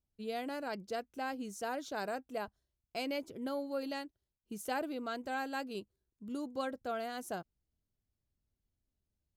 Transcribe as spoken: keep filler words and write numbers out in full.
हरियाणा राज्यांतल्या हिसार शारांतल्या एनएच णव वयल्यान हिसार विमानतळा लागीं ब्लू बर्ड तळें आसा.